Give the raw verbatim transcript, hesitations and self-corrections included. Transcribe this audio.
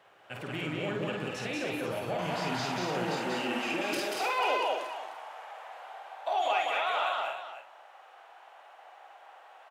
After being warned one potato for a Washington Sports where you just... Oh!